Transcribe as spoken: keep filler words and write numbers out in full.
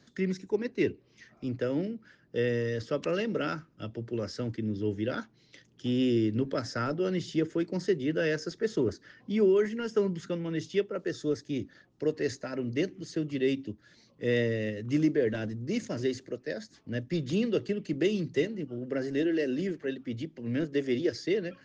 crimes que cometeram. Então, é, só para lembrar a população que nos ouvirá, que no passado a anistia foi concedida a essas pessoas. E hoje nós estamos buscando uma anistia para pessoas que protestaram dentro do seu direito é, de liberdade de fazer esse protesto, né, pedindo aquilo que bem entendem. O brasileiro ele é livre para ele pedir, pelo menos deveria ser, né,